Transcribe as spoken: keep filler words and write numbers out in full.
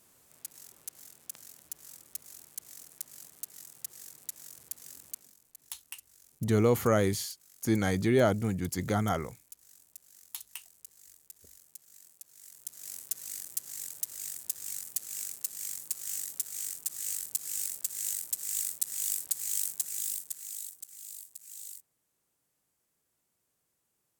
Jollof rice ti Nàìjíríà dùn ju ti Ghana lọ.